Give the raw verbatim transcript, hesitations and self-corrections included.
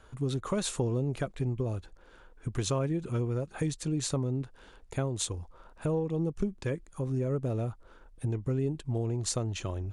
It was a crestfallen Captain Blood who presided over that hastily summoned council held on the poop deck of the Arabella in the brilliant morning sunshine.